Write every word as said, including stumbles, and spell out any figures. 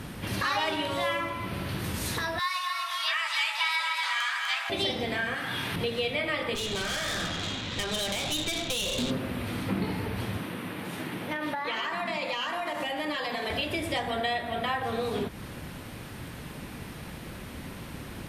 How are you? How are you? Sanjana, இன்னைக்கு என்ன நாள் தெரியுமா? நம்மளோட டீச்சர்ஸ் டே. நம்ம யாரோட யாரோட பிறந்த நாளை நம்ம டீச்சர்ஸ் டே கொண்டாடுறோம்?